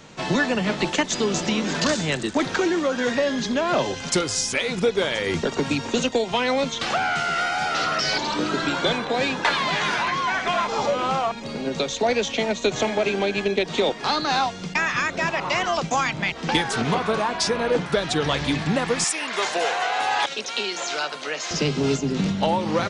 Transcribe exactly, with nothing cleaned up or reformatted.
We're gonna have to catch those thieves red-handed. What color are their hands now? To save the day. There could be physical violence. There could be gunplay. And there's the slightest chance that somebody might even get killed. I'm out. I, I got a dental appointment. It's Muppet action and adventure like you've never seen before. It is rather breathtaking, isn't it? All wrapped